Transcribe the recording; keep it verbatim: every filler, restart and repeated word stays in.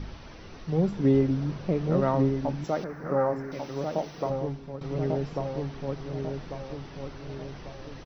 Most rarely, hang around outside doors and never talk loud for nearest